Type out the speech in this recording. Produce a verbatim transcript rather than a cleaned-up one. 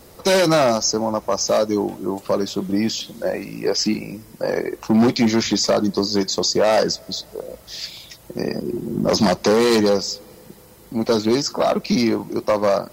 Até na semana passada eu, eu falei sobre isso, né, e assim, é, fui muito injustiçado em todas as redes sociais, é, nas matérias, muitas vezes, claro que eu estava